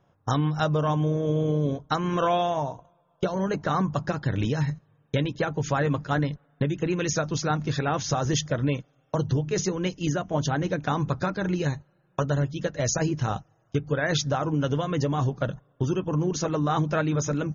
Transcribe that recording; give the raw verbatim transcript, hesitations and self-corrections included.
हम अबरमू अमरा, क्या उन्होंने काम पक्का कर लिया है? यानी क्या कुफार मक्का ने नबी करीम अलैहिस्सलाम के खिलाफ साजिश करने और धोखे से उन्हें ईजा पहुंचाने का काम पक्का कर लिया है? और दर हकीकत ऐसा ही था कि कुरैश दारुन नदवा में जमा होकर हुजूर पर नूर सल्लल्लाहु अलैहि वसल्लम